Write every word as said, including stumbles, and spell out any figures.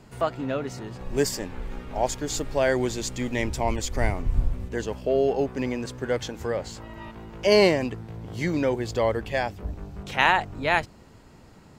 fucking notices. Listen, Oscar's supplier was this dude named Thomas Crown. There's a whole opening in this production for us. And you know his daughter, Catherine. Cat? Yeah.